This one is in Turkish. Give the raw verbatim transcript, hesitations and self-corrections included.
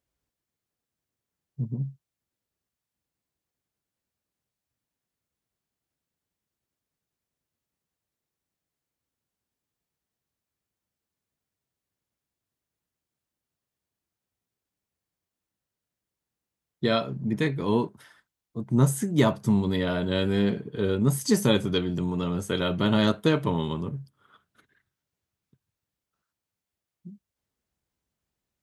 Hı hı. Ya bir dakika o, o nasıl yaptın bunu yani? Hani e, nasıl cesaret edebildin buna mesela? Ben hayatta yapamam onu.